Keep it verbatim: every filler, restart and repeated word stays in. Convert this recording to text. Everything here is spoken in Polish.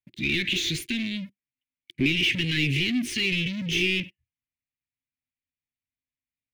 jakiś czas temu mieliśmy najwięcej ludzi